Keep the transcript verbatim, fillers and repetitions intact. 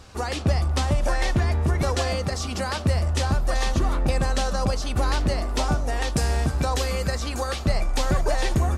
Right back, right back, back the way that she dropped that, dropped that, and I love the way she popped that, pop that thing, the way that she worked that, worked that,